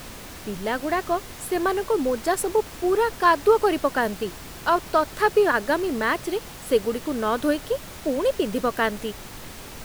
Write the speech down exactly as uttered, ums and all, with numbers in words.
पिला गुड़ाक सेमानको मोजा सब पूरा कादुआ करि पकांती आ तथापि आगामी मैच रे से गुडी को न धोइकी पुणी पिंधि पकांती।